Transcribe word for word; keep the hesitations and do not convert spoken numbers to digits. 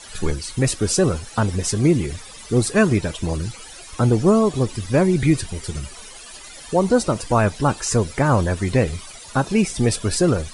twins Miss Priscilla and Miss Amelia rose early that morning, and the world looked very beautiful to them. One does not buy a black silk gown every day. At least Miss Priscilla